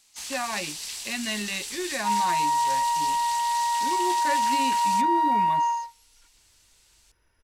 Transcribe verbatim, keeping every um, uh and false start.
sai enelle ylänaisai ulkasi juumas.